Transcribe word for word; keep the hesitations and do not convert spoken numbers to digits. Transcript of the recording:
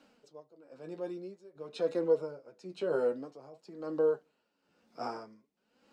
It's welcome. If anybody needs it, go check in with a, a teacher or a mental health team member. Um,